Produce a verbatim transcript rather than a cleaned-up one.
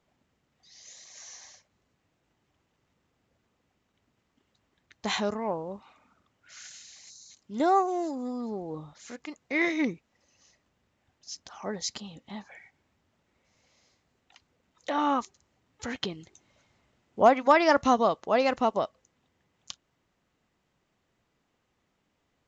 Tahiro. No! Freaking A! It's the hardest game ever. Oh, freaking. Why, why do you gotta pop up? Why do you gotta pop up?